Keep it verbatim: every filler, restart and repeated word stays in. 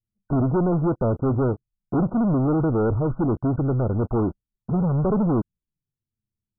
തിരികെ നൽകിയ പാക്കേജ് ഒരിക്കലും നിങ്ങളുടെ വെയർഹൌസിൽ എത്തിയിട്ടില്ലെന്ന് അറിഞ്ഞപ്പോൾ ഞാൻ അമ്പരന്ന് പോയി.